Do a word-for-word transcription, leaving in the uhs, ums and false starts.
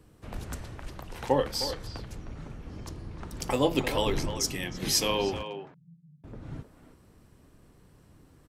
Of course. Of course. I love the colors in this game. They're so